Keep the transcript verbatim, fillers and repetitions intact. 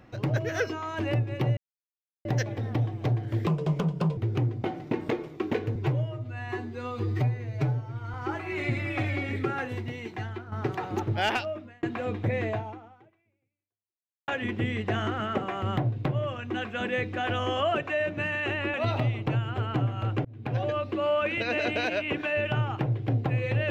नजर करो जे मेरी जान, ओ कोई नहीं मेरा